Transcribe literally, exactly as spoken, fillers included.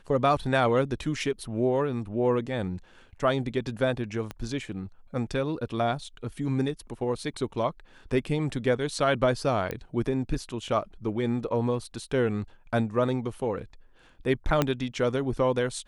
For about an hour the two ships wore and wore again, trying to get advantage of position, until at last, a few minutes before six o'clock, they came together side by side, within pistol-shot, the wind almost astern, and running before it. They pounded each other with all their